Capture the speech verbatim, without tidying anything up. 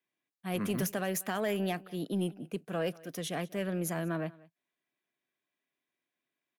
Aj tí mm-hmm. dostávajú stále nejaký iný typ projektu, takže aj to je veľmi zaujímavé.